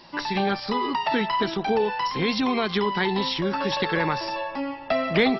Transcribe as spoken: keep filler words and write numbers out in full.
薬がスーッといってそこを正常な状態に修復してくれます。元